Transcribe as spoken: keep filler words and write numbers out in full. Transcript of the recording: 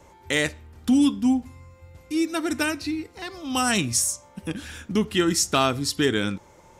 é tudo e, na verdade, é mais do que eu estava esperando.